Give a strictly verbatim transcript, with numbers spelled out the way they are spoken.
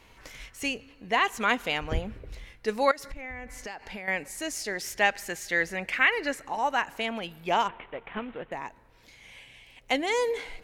See, that's my family. Divorced parents, step-parents, sisters, stepsisters, and kind of just all that family yuck that comes with that. And then